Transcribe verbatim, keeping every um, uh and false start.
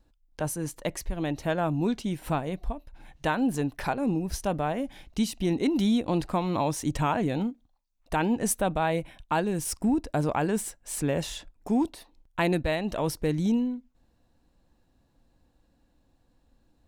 Das ist experimenteller Multi-Fi-Pop. Dann sind Color Moves dabei, die spielen Indie und kommen aus Italien. Dann ist dabei Alles Gut, also alles slash gut, eine Band aus Berlin.